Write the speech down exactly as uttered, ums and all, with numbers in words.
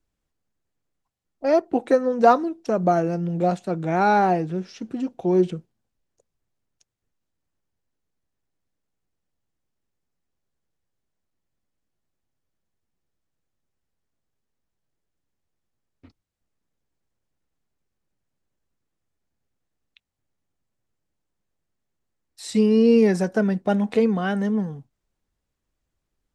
É porque não dá muito trabalho, né? Não gasta gás, esse tipo de coisa. Sim, exatamente, para não queimar, né, mano?